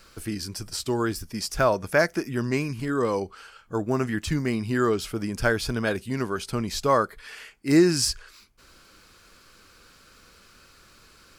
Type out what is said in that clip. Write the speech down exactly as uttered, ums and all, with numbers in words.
and to the stories that these tell. The fact that your main hero, or one of your two main heroes for the entire cinematic universe, Tony Stark, is